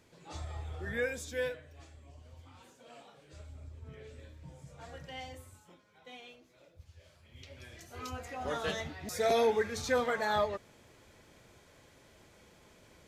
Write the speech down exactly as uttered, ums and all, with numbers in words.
We're doing a strip. I'm with this thing. Oh, what's going on? So we're just chilling right now.